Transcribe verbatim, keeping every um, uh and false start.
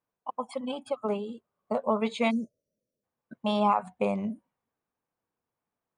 Alternatively, the origin may have been